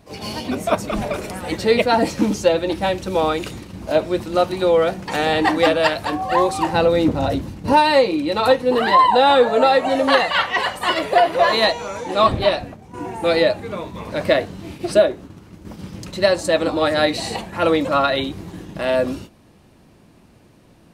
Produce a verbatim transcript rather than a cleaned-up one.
In two thousand seven he came to mine uh, with lovely Laura, and we had a, an awesome Halloween party. Hey, you're not opening them yet? No, we're not opening them yet. Not yet, not yet, not yet. Okay, so two thousand seven at my house, Halloween party. Um,